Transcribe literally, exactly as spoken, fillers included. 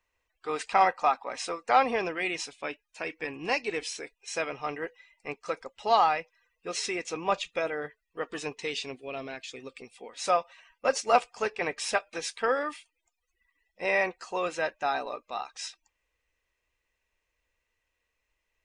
goes counterclockwise. So down here in the radius, if I type in negative seven hundred and click apply, you'll see it's a much better representation of what I'm actually looking for. So let's left click and accept this curve and close that dialog box.